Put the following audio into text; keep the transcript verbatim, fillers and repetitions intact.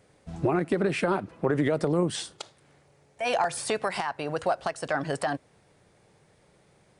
Why not give it a shot? What have you got to lose? They are super happy with what Plexaderm has done.